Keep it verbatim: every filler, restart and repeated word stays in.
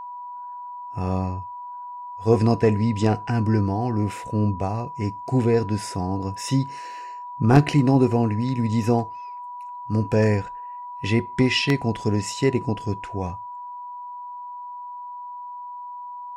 Ah, revenant à lui bien humblement, le front bas et couvert de cendres, si, m'inclinant devant lui, lui disant « Mon père, j'ai péché contre le ciel et contre toi.